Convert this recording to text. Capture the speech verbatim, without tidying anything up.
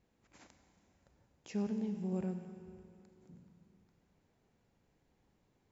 черный ворон